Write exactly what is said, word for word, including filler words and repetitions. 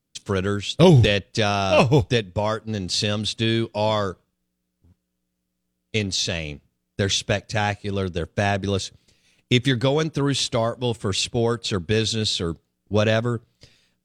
fritters oh. that uh, oh. that Barton and Sims do are insane. They're spectacular. They're fabulous. If you're going through Starkville for sports or business or whatever,